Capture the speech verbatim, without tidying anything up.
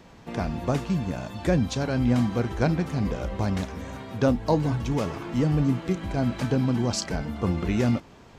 Kan baginya ganjaran yang berganda-ganda banyaknya, dan Allah jualah yang menyempitkan dan meluaskan pemberian